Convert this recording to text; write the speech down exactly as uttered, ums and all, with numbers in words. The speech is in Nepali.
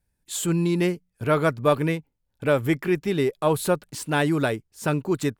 सुन्निने, रगत बग्ने र विकृतिले औसत स्नायुलाई सङ्कुचित